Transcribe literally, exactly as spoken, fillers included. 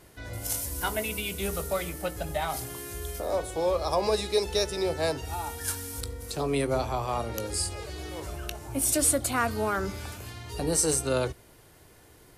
How many do you do before you put them down? Uh, for how much you can catch in your hand. Ah. Tell me about how hot it is. It's just a tad warm. And this is the